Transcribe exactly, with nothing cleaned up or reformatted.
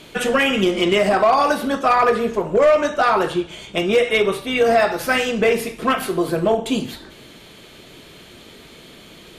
Mediterranean, and they have all this mythology from world mythology, and yet they will still have the same basic principles and motifs.